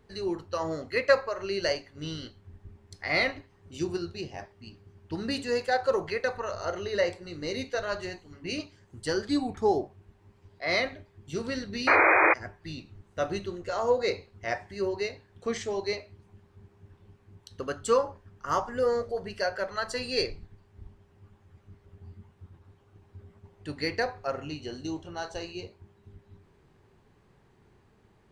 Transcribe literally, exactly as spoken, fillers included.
उड़ता हूँ, get up early like me and you will be happy. तुम भी जो है क्या करो, get up early like me, मेरी तरह जो है तुम भी जल्दी उठो, and you will be happy, तभी तुम क्या होगे, हैप्पी होगे, खुश होगे। तो बच्चों आप लोगों को भी क्या करना चाहिए, टू गेट अप अर्ली, जल्दी उठना चाहिए।